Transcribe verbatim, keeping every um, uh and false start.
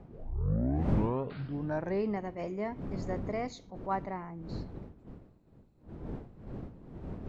d'una reina d'abella és de tres o quatre anys.